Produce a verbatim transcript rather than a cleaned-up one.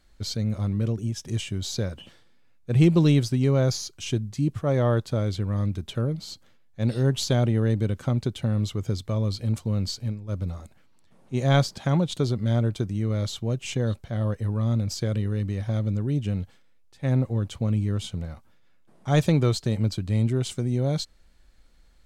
on Middle East issues, said that he believes the U S should deprioritize Iran deterrence and urge Saudi Arabia to come to terms with Hezbollah's influence in Lebanon. He asked, how much does it matter to the U S what share of power Iran and Saudi Arabia have in the region ten or twenty years from now? I think those statements are dangerous for the U S